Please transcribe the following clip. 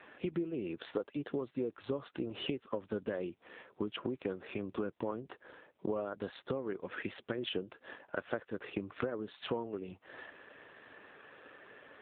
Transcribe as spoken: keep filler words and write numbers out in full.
He believes that it was the exhausting heat of the day which weakened him to a point where the story of his patient affected him very strongly.